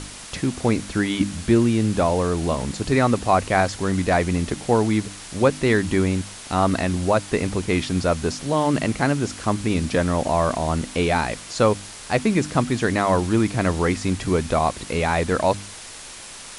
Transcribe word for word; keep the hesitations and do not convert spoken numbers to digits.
two point three billion dollars loan. So today on the podcast, we're going to be diving into CoreWeave, what they are doing, um, and what the implications of this loan and kind of this company in general are on A I. So I think as companies right now are really kind of racing to adopt A I, they're also